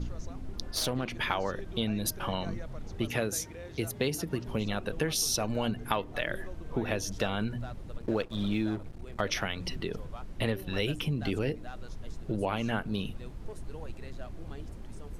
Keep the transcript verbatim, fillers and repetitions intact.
so much power in this poem, because it's basically pointing out that there's someone out there who has done what you are trying to do. And if they can do it, why not me?